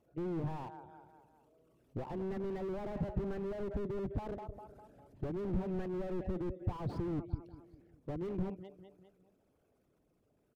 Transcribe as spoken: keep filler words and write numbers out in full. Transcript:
فيها وأن من الورثة من يرث بالفرض ومنهم من يرث بالتعصيب ومنهم